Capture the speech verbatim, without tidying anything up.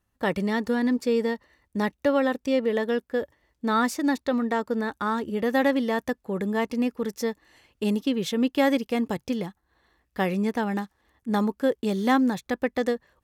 കഠിനാധ്വാനം ചെയ്ത് നട്ടുവളർത്തിയ വിളകൾക്ക് നാശനഷ്ടമുണ്ടാക്കുന്ന ആ ഇടതടവില്ലാത്ത കൊടുങ്കാറ്റിനെക്കുറിച്ച് എനിക്ക് വിഷമിക്കാതിരിക്കാൻ പറ്റില്ല. കഴിഞ്ഞ തവണ നമുക്ക് എല്ലാം നഷ്ടപ്പെട്ടത്